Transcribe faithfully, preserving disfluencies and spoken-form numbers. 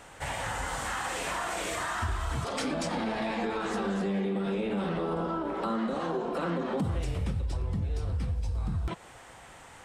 Ando buscando